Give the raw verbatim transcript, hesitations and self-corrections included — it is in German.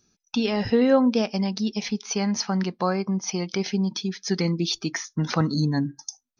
Die Erhöhung der Energieeffizienz von Gebäuden zählt definitiv zu den wichtigsten von ihnen.